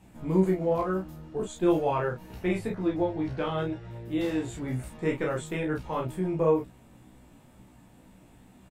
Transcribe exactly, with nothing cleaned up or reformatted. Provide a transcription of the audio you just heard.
moving water or still water. Basically what we've done is we've taken our standard pontoon boat,